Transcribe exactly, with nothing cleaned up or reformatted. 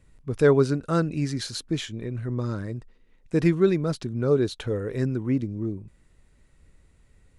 But there was an uneasy suspicion in her mind that he really must have noticed her in the reading room.